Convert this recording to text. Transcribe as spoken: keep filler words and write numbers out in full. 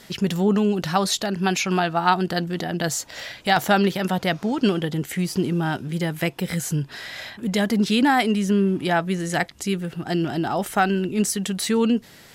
mit Wohnung und Hausstand man schon mal war und dann wird einem das ja förmlich einfach der Boden unter den Füßen immer wieder weggerissen. Der hat in Jena in diesem, ja wie sie sagt, sie eine, eine Auffanginstitution,